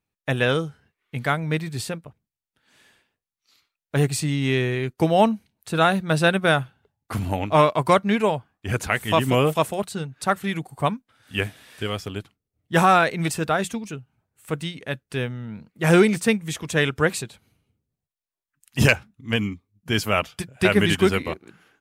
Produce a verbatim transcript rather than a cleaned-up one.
er lavet en gang midt i december. Og jeg kan sige uh, godmorgen til dig, Mads Anneberg. Godmorgen. Og, og godt nytår. Ja, tak. I lige måde. Fra fortiden. Tak, fordi du kunne komme. Ja, det var så lidt. Jeg har inviteret dig i studiet, fordi at øhm, jeg havde jo egentlig tænkt, at vi skulle tale Brexit. Ja, men det er svært. Det, det kan vi sgu ikke.